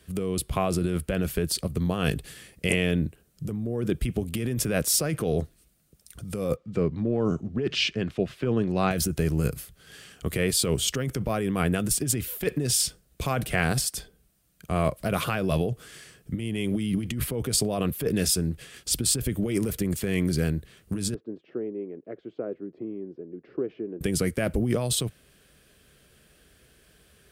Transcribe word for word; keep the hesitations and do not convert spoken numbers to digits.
those positive benefits of the mind. And the more that people get into that cycle, the the more rich and fulfilling lives that they live. Okay, so strength of body and mind. Now, this is a fitness podcast uh, at a high level, meaning we we do focus a lot on fitness and specific weightlifting things and resistance training and exercise routines and nutrition and things like that. But we also